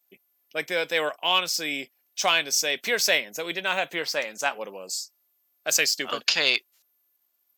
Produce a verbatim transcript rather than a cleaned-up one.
Like, they, they were honestly trying to say, pure Saiyans, that we did not have pure Saiyans. That what it was. I say stupid. Okay.